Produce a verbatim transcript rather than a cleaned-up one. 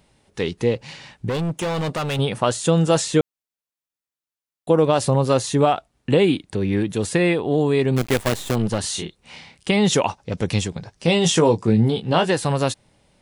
ていて、勉強のためにファッション雑誌を、ところがその雑誌はレイという女性 オーエル 向けファッション雑誌。ケンショウ、あ、やっぱりケンショウくんだ。ケンショウくんになぜその雑誌